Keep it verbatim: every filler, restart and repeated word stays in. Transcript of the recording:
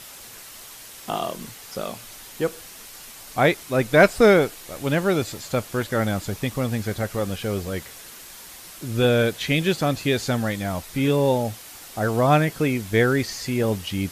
Um, so, yep. I like that's the whenever this stuff first got announced, I think one of the things I talked about on the show is like the changes on T S M right now feel ironically very C L G